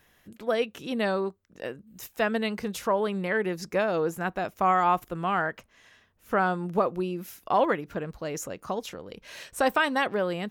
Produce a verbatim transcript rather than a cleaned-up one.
like, you know, feminine controlling narratives go is not that far off the mark from what we've already put in place, like culturally. So I find that really interesting.